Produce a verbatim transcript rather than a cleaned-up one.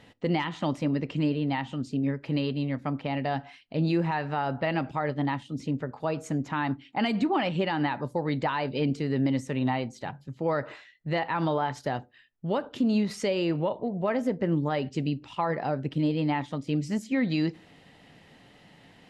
the national team, with the Canadian national team. You're Canadian, you're from Canada, and you have uh, been a part of the national team for quite some time. And I do want to hit on that before we dive into the Minnesota United stuff, before the M L S stuff. What can you say, what, what has it been like to be part of the Canadian national team since your youth?